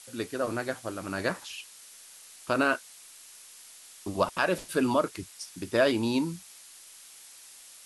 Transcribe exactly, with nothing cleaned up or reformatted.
قبل كده ونجح ولا ما نجحش، فانا وعارف الماركت بتاعي مين